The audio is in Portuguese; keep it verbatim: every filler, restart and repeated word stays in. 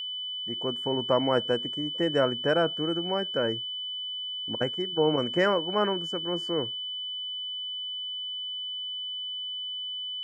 E quando for lutar Muay Thai, tem que entender a literatura do Muay Thai. Mas que bom, mano. Quem é, como é o nome do seu professor?